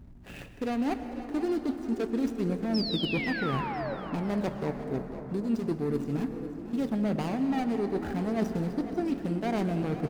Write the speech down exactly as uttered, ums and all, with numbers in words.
그러면 그분이 또 진짜 그럴 수 있는 상황이 되기도 하고요. 만난 적도 없고 누군지도 모르지만 이게 정말 마음만으로도 가능할 수 있는 소통이 된다라는 걸 그